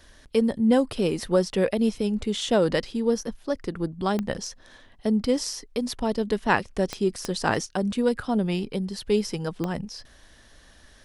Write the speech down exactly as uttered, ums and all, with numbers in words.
In no case was there anything to show that he was afflicted with blindness, and this in spite of the fact that he exercised undue economy in the spacing of lines.